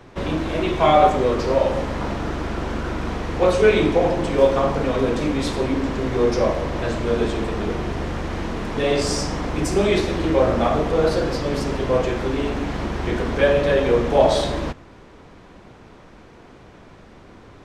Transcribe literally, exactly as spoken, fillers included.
in any part of your job. What's really important to your company or your team is for you to do your job as well as you can do it. There's, it's no use thinking about another person, it's no use thinking about your colleague, your competitor, your boss.